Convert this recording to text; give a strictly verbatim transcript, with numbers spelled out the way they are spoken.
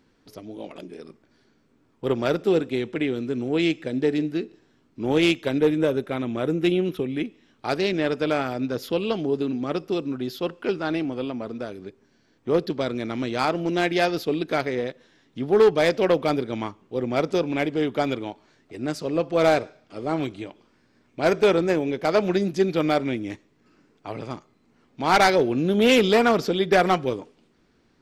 சமூகம் வழங்குகிறது. ஒரு மருத்துவருக்கு எப்படி வந்து நோயை கண்டறிந்து நோயை கண்டறிந்து அதுக்கான மருந்தையும் சொல்லி அதே நேரத்தில் அந்த சொல்லும் போது மருத்துவனுடைய சொற்கள் தானே முதல்ல மருந்தாகுது. யோசிச்சு பாருங்க, நம்ம யார் முன்னாடியாவது சொல்லுக்காக இவ்வளவு பயத்தோடு உட்காந்துருக்கோமா? ஒரு மருத்துவர் முன்னாடி போய் உட்காந்துருக்கோம், என்ன சொல்ல போறார் அதுதான் முக்கியம். மருத்துவர் வந்து உங்க கதை முடிஞ்சுன்னு சொன்னார்னு வைங்க, அவ்வளோதான். மாறாக ஒண்ணுமே இல்லைன்னு அவர் சொல்லிட்டாருன்னா போதும்.